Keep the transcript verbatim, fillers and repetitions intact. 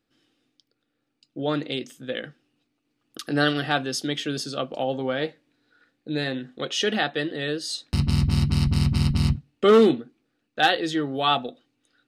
one eighth there. And then I'm going to have this, make sure this is up all the way. And then what should happen is, boom, that is your wobble.